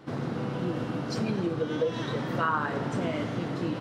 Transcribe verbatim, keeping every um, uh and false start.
continue the relationship five, ten, fifteen,